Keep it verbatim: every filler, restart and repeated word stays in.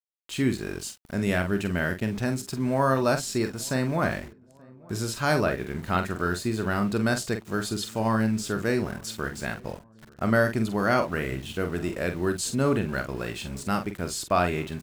chooses, and the average American tends to more or less see it the same way. This is highlighted in controversies around domestic versus foreign surveillance, for example. Americans were outraged over the Edward Snowden revelations, not because spy agents